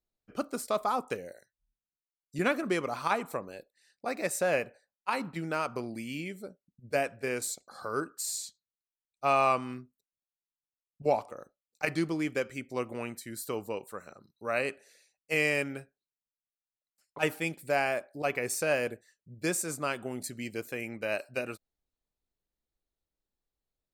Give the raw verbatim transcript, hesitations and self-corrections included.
put the stuff out there. You're not going to be able to hide from it. Like I said, I do not believe that this hurts um, Walker. I do believe that people are going to still vote for him, right? And I think that, like I said, this is not going to be the thing that that is